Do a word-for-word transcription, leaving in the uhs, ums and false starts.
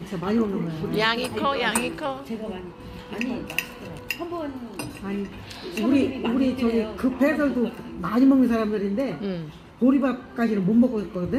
진짜 많이 오는 거야. 양이 커, 양이 커. 제가 많이. 아니, 한번 아니 우리 우리 저기 그 배설도 많이 먹는 사람들인데 음. 보리밥까지는 못 먹었거든.